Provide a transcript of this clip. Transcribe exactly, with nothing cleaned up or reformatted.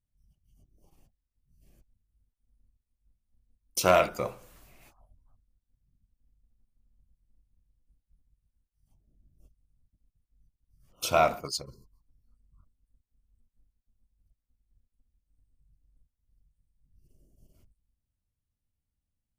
Certo. Certo, cer